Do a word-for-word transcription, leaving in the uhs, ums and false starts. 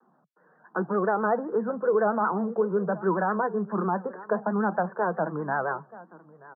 El programari és un programa o un conjunt de programes informàtics que fan una tasca determinada.